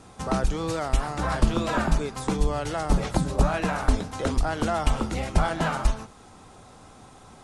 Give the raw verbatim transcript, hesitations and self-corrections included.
Badura, Badura, Betu Allah, Betu Allah, Make them Allah, Make them Allah.